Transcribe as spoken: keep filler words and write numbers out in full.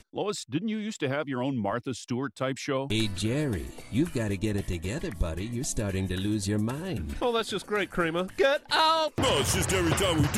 Lois, didn't you used to have your own Martha Stewart-type show? Hey, Jerry, you've got to get it together, buddy. You're starting to lose your mind. Oh, that's just great, Kramer. Get out! No, it's just every time we do